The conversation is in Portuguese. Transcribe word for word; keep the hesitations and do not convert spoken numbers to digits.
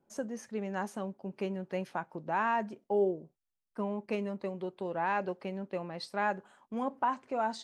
essa discriminação com quem não tem faculdade ou com quem não tem um doutorado ou quem não tem um mestrado, uma parte que eu acho